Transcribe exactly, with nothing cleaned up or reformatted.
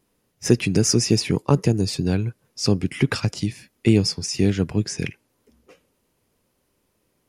C'est une association internationale sans but lucratif ayant son siège à Bruxelles.